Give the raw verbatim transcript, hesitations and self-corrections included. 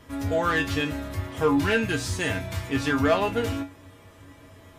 origin, horrendous sin is irrelevant